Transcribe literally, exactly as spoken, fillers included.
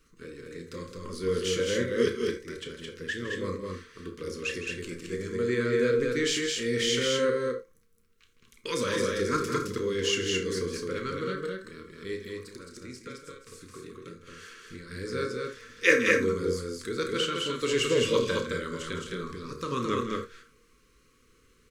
Itt a, a zöld sereg, öt lecsetek van, a duplázós héten két idegenbeli elderbítés is, és az a helyzet, hogy nem tudtuk, hogy sősög az a perememberek, hét-tíz perc, attól függ, hogy éppen mi a helyzet. Ebben ez közepesen fontos, és van hat terem most jelen pillanatban vannak.